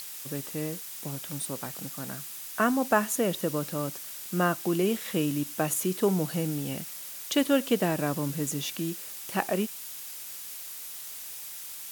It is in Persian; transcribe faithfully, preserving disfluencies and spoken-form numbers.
رابطه باهاتون صحبت میکنم. اما بحث ارتباطات مقوله خیلی بسیط و مهمیه. چطور که در روانپزشکی تعریف